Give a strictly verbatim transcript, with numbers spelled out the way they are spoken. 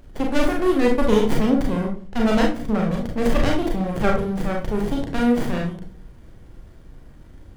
He presently heard the gate swing to, and the next moment Mister Anderson was helping himself to a seat by his side.